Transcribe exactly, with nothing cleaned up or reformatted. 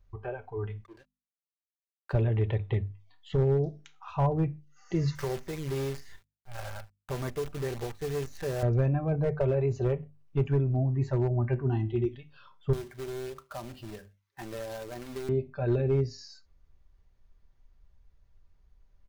total according to the color detected. So how it is dropping these uh, tomatoes to their boxes is uh, whenever the color is red, it will move the servo motor to ninety degree, so it will come here, and uh, when the color is